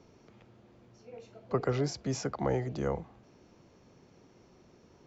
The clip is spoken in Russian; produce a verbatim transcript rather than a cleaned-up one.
покажи список моих дел